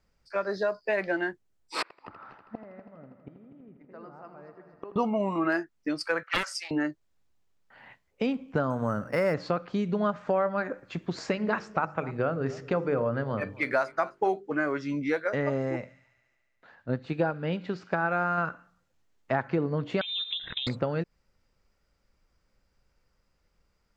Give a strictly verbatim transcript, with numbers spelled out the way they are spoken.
os caras já pegam, né? É, mano. E tenta lançar música de todo mundo, né? Tem uns caras que é assim, né? Então, mano, é, só que de uma forma, tipo, sem gastar, tá ligado? Esse que é o B O, né, mano? É porque gasta pouco, né? Hoje em dia gasta é... pouco. Antigamente os caras... É aquilo, não tinha... Então ele...